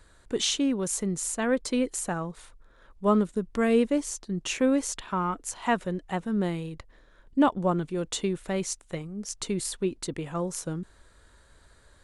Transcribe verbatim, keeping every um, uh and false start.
but she was sincerity itself, one of the bravest and truest hearts heaven ever made, not one of your two-faced things, too sweet to be wholesome.